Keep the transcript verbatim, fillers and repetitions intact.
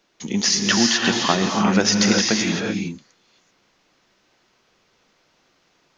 Institut der Freien Universität Berlin.